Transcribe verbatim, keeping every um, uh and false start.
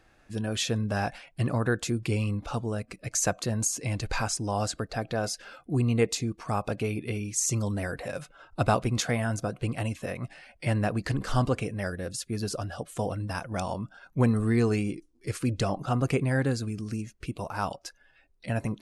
The notion that in order to gain public acceptance and to pass laws to protect us, we needed to propagate a single narrative about being trans, about being anything, and that we couldn't complicate narratives because it's unhelpful in that realm, when really, if we don't complicate narratives, we leave people out. And I think